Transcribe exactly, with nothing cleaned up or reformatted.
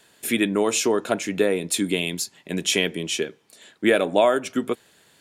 defeated North Shore Country Day in two games in the championship. We had a large group of